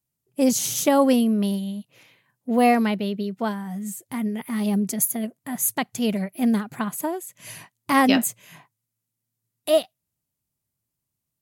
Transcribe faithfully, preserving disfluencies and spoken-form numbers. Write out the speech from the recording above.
is showing me where my baby was, and I am just a, a spectator in that process. And yeah. it